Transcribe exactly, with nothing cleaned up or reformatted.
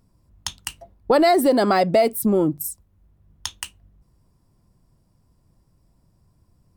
Wednesday na my birth month.